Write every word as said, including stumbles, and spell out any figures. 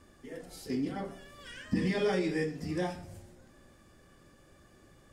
Señor tenía la identidad